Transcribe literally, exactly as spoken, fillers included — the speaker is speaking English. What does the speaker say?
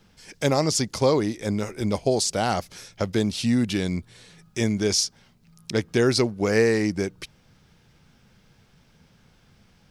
And honestly, Chloe and, and the whole staff have been huge in in this. Like, there's a way that